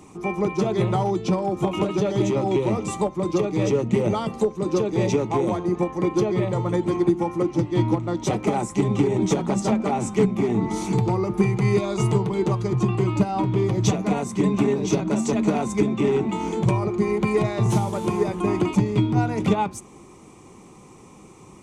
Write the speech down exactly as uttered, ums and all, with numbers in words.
Fofla jugge, now chow, fofla jugge, drugs, fofla jugge, black fofla jugge, awadi fofla jugge, namane degli fofla jugge, kona chaka skin, chaka chaka skin, call a P B S to me rocket in the town, be chaka skin, chaka chaka skin, call a P B S, how I do that negative, money caps.